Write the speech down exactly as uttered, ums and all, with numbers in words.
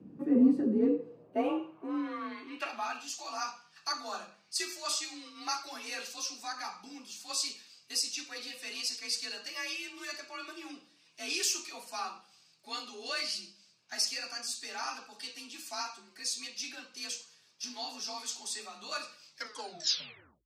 A referência dele tem um, um trabalho de escolar. Agora, se fosse um maconheiro, se fosse um vagabundo, se fosse esse tipo aí de referência que a esquerda tem, aí não ia ter problema nenhum. É isso que eu falo. Quando hoje a esquerda está desesperada porque tem de fato um crescimento gigantesco de novos jovens conservadores, é